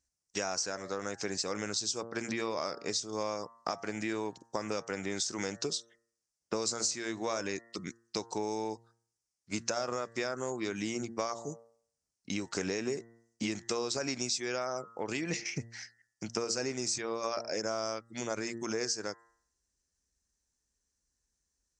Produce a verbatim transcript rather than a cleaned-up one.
ya se va a notar una diferencia, o al menos eso aprendió, eso ha aprendido cuando he aprendido instrumentos, todos han sido iguales, to- tocó guitarra, piano, violín y bajo y ukelele, y en todos al inicio era horrible, en todos al inicio ah, era como una ridiculez, era